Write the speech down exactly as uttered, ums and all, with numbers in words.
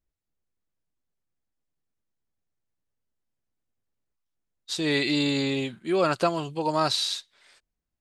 Sí, y, y bueno, estamos un poco más.